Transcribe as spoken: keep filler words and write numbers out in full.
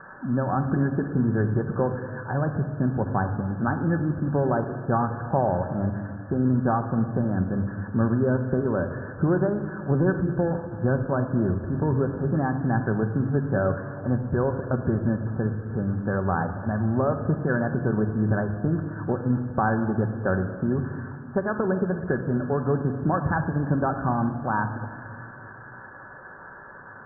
You know, entrepreneurship can be very difficult. I like to simplify things. And I interview people like Josh Hall and Shane and Jocelyn Sands and Maria Saylor. Who are they? Well, they're people just like you. People who have taken action after listening to the show and have built a business that has changed their lives. And I'd love to share an episode with you that I think will inspire you to get started too. Check out the link in the description or go to smart passive income dot com slash